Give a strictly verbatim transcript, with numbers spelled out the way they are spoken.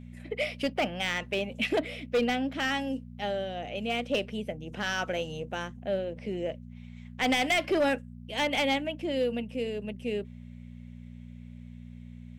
ชุดแต่งงานไปไปนั่งข้างเอ่อไอเนี้ยเทพีสันติภาพอะไรอย่างงี้ป่ะเออคืออันนั้นน่ะคืออันอันนั้นมันคือมันคือมันคือ